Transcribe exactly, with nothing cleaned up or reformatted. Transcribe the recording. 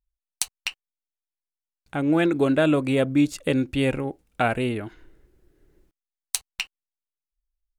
Ang'wen go ndalo gi abich en piero ariyo.